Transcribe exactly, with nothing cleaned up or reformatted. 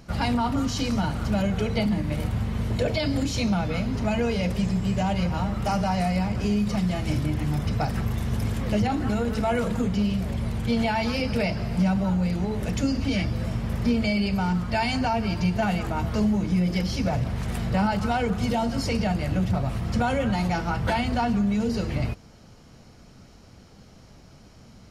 ခိုင်မာမှုရှိမှကျမတို့တိုးတက်နိုင်မယ်တိုးတက်မှုရှိမှပဲကျမတို့ရဲ့ပြည်သူပြည်သားတွေဟာတာသာယာယာအေးချမ်းချမ်းနဲ့နေနိုင်မှာဖြစ်ပါတယ်ဒါကြောင့်မလို့ကျမတို့အခုဒီပညာရေးအတွက်ရန်ပုံငွေကိုအထူးသဖြင့်ပြည်နယ်တွေမှာတိုင်းရင်းသားတွေဒေသတွေမှာသုံးဖို့ရည်ရွယ်ချက်ရှိပါတယ်ဒါဟာကျမတို့ပြည်ထောင်စုစိတ်ဓာတ်နဲ့လုပ်ထားပါကျမတို့နိုင်ငံဟာတိုင်းရင်းသားလူမျိုးစုံနဲ့